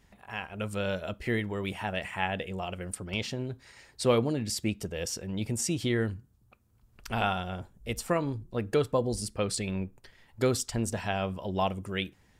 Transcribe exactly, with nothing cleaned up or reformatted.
out of a, a period where we haven't had a lot of information. So I wanted to speak to this, and you can see here, uh, it's from, like, Ghost Bubbles is posting. Ghost tends to have a lot of great